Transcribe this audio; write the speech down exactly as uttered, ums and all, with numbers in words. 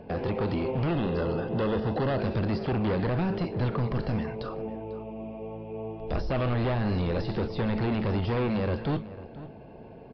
psichiatrico di Grindel, dove fu curata per disturbi aggravati del comportamento. Passavano gli anni e la situazione clinica di Jane era tutta